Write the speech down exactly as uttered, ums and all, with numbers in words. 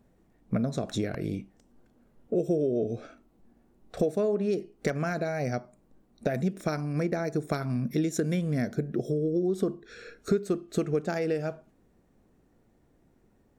มันต้องสอบ จี อาร์ อี โอ้โห TOEFL นี่แกมมาได้ครับแต่ที่ฟังไม่ได้คือฟัง listening เนี่ยคือโอ้โหสุดคือสุดสุดหัวใจเลยครับ